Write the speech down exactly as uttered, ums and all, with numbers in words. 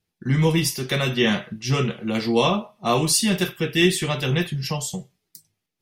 L'humoriste canadien Jon Lajoie a aussi interprété sur internet une chanson.